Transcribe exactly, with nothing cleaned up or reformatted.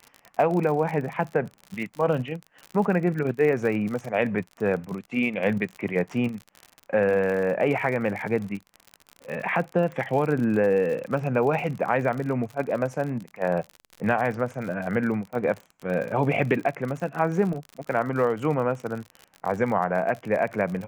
أو لو واحد حتى بيتمرّن gym ممكن أجيب له هدية زي مثلًا علبة بروتين، علبة كرياتين، آآ أي حاجة من الحاجات دي. آآ حتى في حوار ال مثلًا لو واحد عايز أعمل له مفاجأة مثلًا ك إن أنا عايز مثلًا أعمل له مفاجأة في هو بيحب الأكل مثلًا، أعزمه، ممكن أعمل له عزومة مثلًا، أعزمه على أكل أكلة من